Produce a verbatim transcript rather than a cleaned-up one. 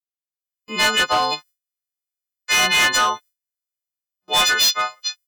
water bowl, engine bowl, water spout.